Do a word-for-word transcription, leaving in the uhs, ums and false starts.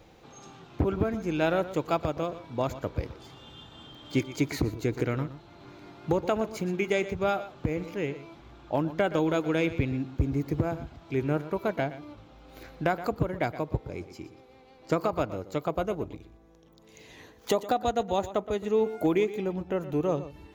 फुलबाणी जिलार चोकापाद बस स्टपेज चिकचिक सूर्यकिरण बोताम छिंडी जाइथिबा पेंट्रे अंटा दौड़ा गुड़ाई पिंधि क्लीनर टोकाटा डाक पर डाक पकाई चकापाद चकापाद बोली चकापाद बस स्टपेज रु बीस किलोमीटर दूर